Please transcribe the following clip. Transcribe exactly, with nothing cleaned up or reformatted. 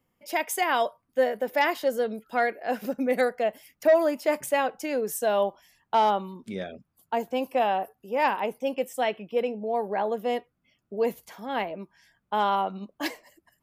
checks out. The the fascism part of America totally checks out too. So um, yeah, I think uh, yeah, I think it's like getting more relevant with time. Um,